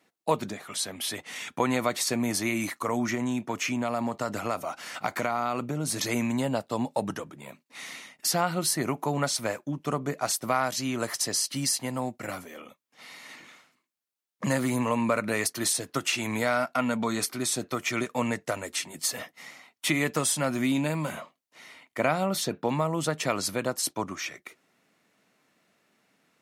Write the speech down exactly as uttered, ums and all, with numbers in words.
Oddechl jsem si, poněvadž se mi z jejich kroužení počínala motat hlava a král byl zřejmě na tom obdobně. Sáhl si rukou na své útroby a s tváří lehce stísněnou pravil. Nevím, Lombarde, jestli se točím já, anebo jestli se točily ony tanečnice. Či je to snad vínem? Král se pomalu začal zvedat z podušek.